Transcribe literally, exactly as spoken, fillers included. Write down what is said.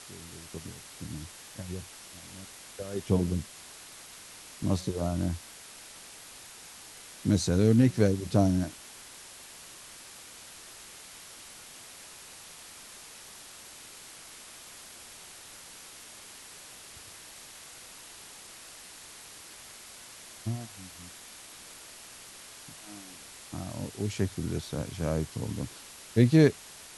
Yani yok. Yani şahit oldum. Nasıl yani? Mesela örnek ver bir tane. Ha, ha, o, o şekilde şahit oldum. Peki